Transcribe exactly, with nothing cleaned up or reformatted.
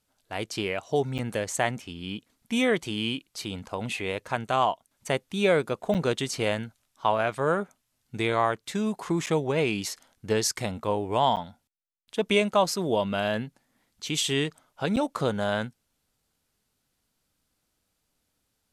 来解后面的三题。第二题，请同学看到，在第二个空格之前 ，However, there are two crucial ways this can go wrong。这边告诉我们，其实很有可能